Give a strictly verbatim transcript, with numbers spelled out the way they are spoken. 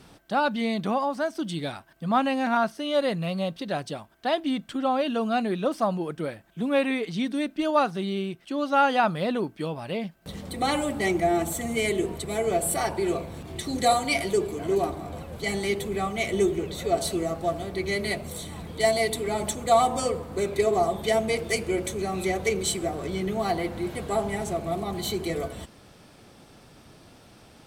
ဒါအပြင်ဒေါ်အောင်ဆန်းစုကြည်ကမြန်မာနိုင်ငံဟာဆင်းရဲတဲ့နိုင်ငံဖြစ်တာကြောင့်တိုင်းပြည်ထူထောင်ရေးလုပ်ငန်းတွေလှုပ်ဆောင်မှုအတွက်လူငယ်တွေအရည်အသွေးပြည့်ဝစေရေးစ조사ရမယ်လို့ပြောပါတယ်ကျမတို့နိုင်ငံဆင်းရဲလို့ကျမတို့ကစပြီးတော့ထူထောင်တဲ့အလုပ်ကိုလုပ်ရမှာပြန်လဲထူထောင်တဲ့အလုပ်လို့တချို့ကဆိုတာပေါ့နော်တကယ်နဲ့ပြန်လဲထူထောင်ထူထောင်ဖို့ပဲပြောပါအောင်ပြန်မေးတိတ်ပြီးထူထောင်စရာတိတ်မရှိပါဘူးအရင်တုန်းကလည်းဒီနှစ်ပေါင်းများစွာဘာမှမရှိခဲ့တော့